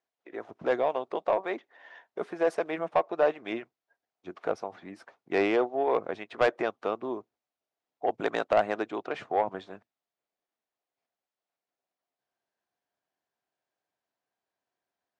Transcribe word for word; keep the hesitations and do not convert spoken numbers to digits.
seria muito legal não. Então talvez eu fizesse a mesma faculdade mesmo, de educação física. E aí eu vou, a gente vai tentando complementar a renda de outras formas, né?